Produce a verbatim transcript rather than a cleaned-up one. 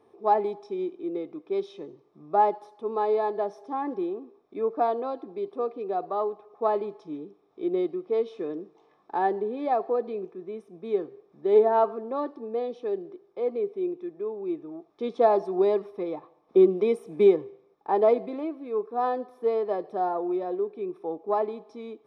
quality in education. But to my understanding, you cannot be talking about quality in education, and here, according to this bill, they have not mentioned anything to do with teachers' welfare in this bill. And I believe you can't say that uh, we are looking for quality